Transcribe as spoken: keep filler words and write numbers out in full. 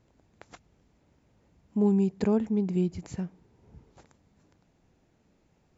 мумий тролль медведица